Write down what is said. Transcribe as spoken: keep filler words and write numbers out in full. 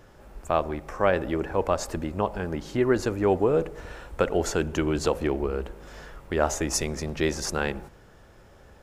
Father, we pray that you would help us to be not only hearers of your word, but also doers of your word. We ask these things in Jesus' name.